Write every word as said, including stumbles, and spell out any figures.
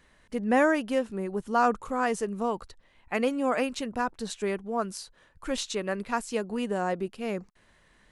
did Mary give me, with loud cries invoked, and in your ancient baptistry at once Christian and Cassia Guida I became.